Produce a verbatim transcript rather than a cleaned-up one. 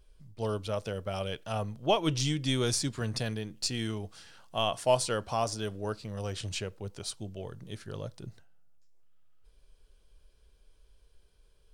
blurbs out there about it. Um, what would you do as superintendent to uh, foster a positive working relationship with the school board if you're elected?